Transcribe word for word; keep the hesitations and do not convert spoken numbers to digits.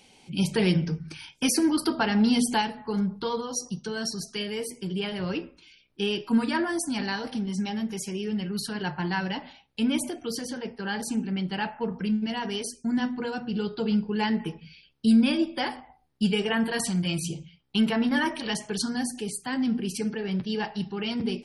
este evento. Es un gusto para mí estar con todos y todas ustedes el día de hoy. Eh, como ya lo han señalado quienes me han antecedido en el uso de la palabra, en este proceso electoral se implementará por primera vez una prueba piloto vinculante, inédita y de gran trascendencia, encaminada a que las personas que están en prisión preventiva y por ende